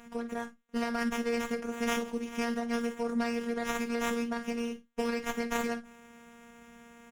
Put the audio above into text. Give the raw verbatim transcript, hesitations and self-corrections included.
contra. El avance de este proceso judicial dañó de forma irreversible su imagen y, por extensión,